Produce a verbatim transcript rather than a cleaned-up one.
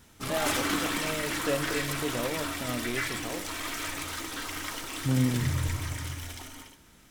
आप अपने strength training पे जाओ, अपना वेट उठाओ।